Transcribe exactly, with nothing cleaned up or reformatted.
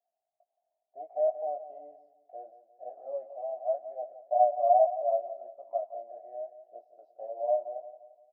Be careful with these because it really can hurt you if it flies off, so I usually put my finger here just to stabilize it.